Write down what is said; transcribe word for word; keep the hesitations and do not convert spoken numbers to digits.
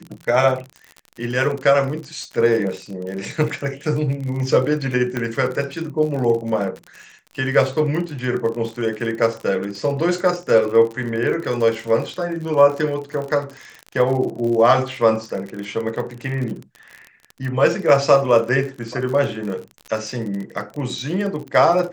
O cara, ele era um cara muito estranho, assim. Ele era um cara que não, não sabia direito. Ele foi até tido como louco uma época. Que ele gastou muito dinheiro para construir aquele castelo. E são dois castelos. É o primeiro, que é o Neuschwanstein, e do lado tem outro que é o, que é o, o Altschwanstein, que ele chama, que é o pequenininho. E o mais engraçado lá dentro, que você imagina, assim, a cozinha do cara